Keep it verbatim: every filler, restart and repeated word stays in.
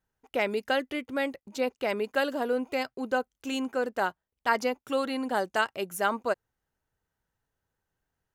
chemical treatment जें chemical घालून तें उदक क्लीन करता ताजें क्लोरीन घालता एग्जांपल